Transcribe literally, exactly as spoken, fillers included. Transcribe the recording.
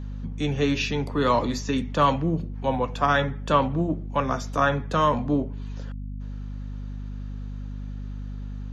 In Haitian Creole, you say tambour. One more time, tambour. One last time, tambour.